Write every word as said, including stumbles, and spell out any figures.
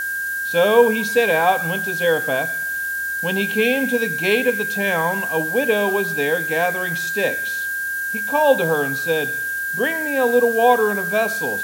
So he set out and went to Zarephath. When he came to the gate of the town, a widow was there gathering sticks. He called to her and said, "Bring me a little water in a vessel,